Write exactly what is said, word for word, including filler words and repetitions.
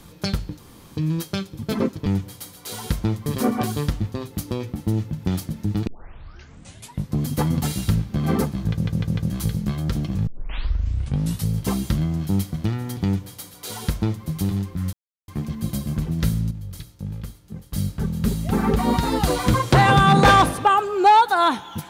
I lost my mother